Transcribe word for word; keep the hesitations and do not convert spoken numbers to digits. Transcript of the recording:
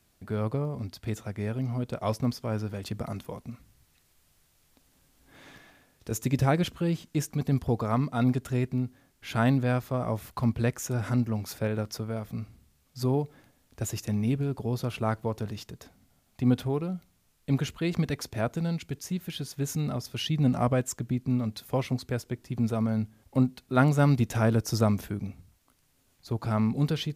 Görger und Petra Gehring heute ausnahmsweise welche beantworten. Das Digitalgespräch ist mit dem Programm angetreten, Scheinwerfer auf komplexe Handlungsfelder zu werfen, so, dass sich der Nebel großer Schlagworte lichtet. Die Methode? Im Gespräch mit Expertinnen spezifisches Wissen aus verschiedenen Arbeitsgebieten und Forschungsperspektiven sammeln und langsam die Teile zusammenfügen. So kamen unterschiedliche